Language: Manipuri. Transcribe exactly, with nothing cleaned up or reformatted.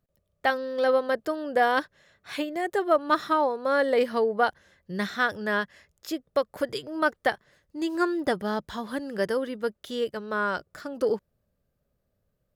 ꯇꯪꯂꯕ ꯃꯇꯨꯡꯗ ꯍꯩꯅꯗꯕ ꯃꯍꯥꯎ ꯑꯃ ꯂꯩꯍꯧꯕ ꯅꯍꯥꯛꯅ ꯆꯤꯛꯄ ꯈꯨꯗꯤꯡꯃꯛꯇ ꯅꯤꯉꯝꯗꯕ ꯐꯥꯎꯍꯟꯒꯗꯧꯔꯤꯕ ꯀꯦꯛ ꯑꯃ ꯈꯪꯗꯣꯛꯎ꯫